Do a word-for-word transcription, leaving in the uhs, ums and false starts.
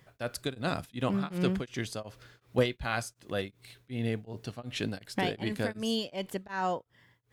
that's good enough. You don't mm-hmm. have to push yourself way past like being able to function next right. to it. Because... And for me, it's about